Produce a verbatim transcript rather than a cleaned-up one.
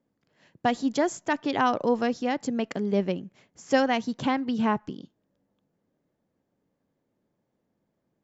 But he just stuck it out over here to make a living, so that he can be happy.